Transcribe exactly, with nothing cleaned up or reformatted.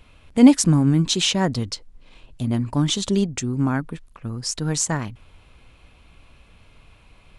The next moment she shuddered and unconsciously drew Margaret close to her side.